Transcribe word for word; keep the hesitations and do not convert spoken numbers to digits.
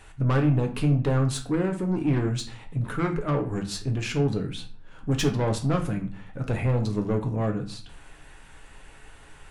The mighty neck came down square from the ears and curved outwards into shoulders, which had lost nothing at the hands of the local artist.